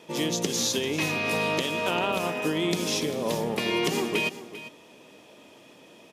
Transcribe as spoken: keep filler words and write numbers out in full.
Just to see an Opry show.